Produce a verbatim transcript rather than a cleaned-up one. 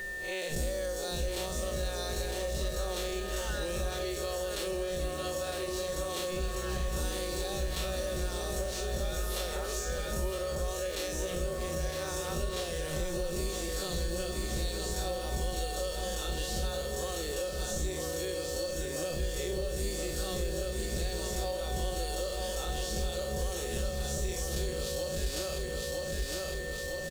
Everybody on some now, I got that shit on me. When I be going through it, ain't nobody check on me. I ain't got it for you now, I'm rushing by the way. Put up all the gas and looking back, I holler later. Ain't what he be coming up, he can't come out, I pull it up. I'm just trying to run it up, six figures, what it up. Ain't what he be coming up, he can't come out, I pull it up. I'm just trying to run it up, six figures, what it up, what it up.